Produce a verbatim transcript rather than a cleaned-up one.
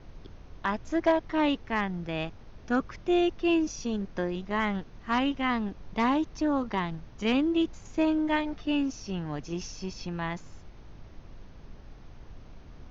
厚賀会館で特定健診と胃がん、肺がん、大腸がん、前立腺がん検診を実施します。